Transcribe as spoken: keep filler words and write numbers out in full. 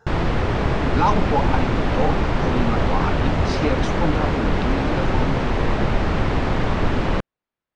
L'autoaiuto con i manuali si è riscontrato utile nella formazione.